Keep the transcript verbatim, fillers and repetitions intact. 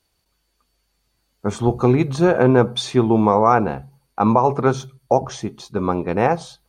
Es localitza en epsilomelana, amb altres òxids de manganès,